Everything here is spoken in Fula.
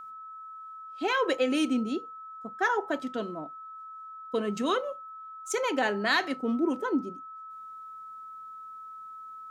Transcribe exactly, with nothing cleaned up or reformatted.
heewɓe e leydi ndi ko karaw kaccitonno kono jooni Sénégal naaɓe ko mburu tan jiɗi